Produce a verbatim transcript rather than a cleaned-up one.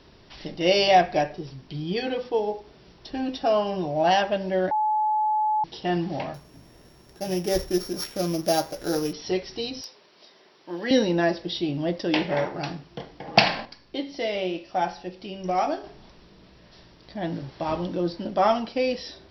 Today I've got this beautiful two-tone lavender Kenmore. I'm going to guess this is from about the early sixties. A really nice machine. Wait till you hear it run. It's a class fifteen bobbin. Kind of bobbin goes in the bobbin case.